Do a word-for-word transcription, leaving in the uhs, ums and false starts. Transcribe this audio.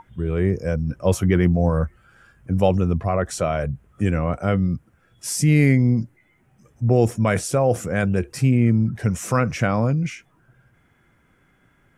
really, and also getting more involved in the product side. You know, I'm seeing both myself and the team confront challenge